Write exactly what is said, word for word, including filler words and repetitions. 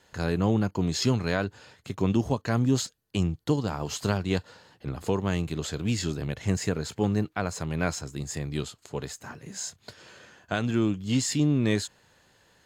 encadenó una comisión real que condujo a cambios en toda Australia en la forma en que los servicios de emergencia responden a las amenazas de incendios forestales. Andrew Gissing es